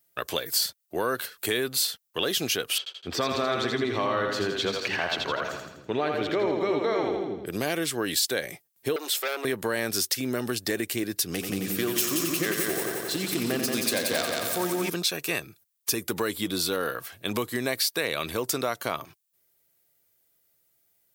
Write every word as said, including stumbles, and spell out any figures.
our plates. Work, kids, relationships. And sometimes it can be hard to just catch a breath. When life is go, go, go. It matters where you stay. Hilton's family of brands is team members dedicated to making you feel truly cared for, so you can mentally check out before you even check in. Take the break you deserve and book your next stay on Hilton dot com.